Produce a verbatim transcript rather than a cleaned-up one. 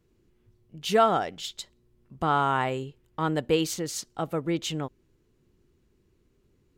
judged by on the basis of original.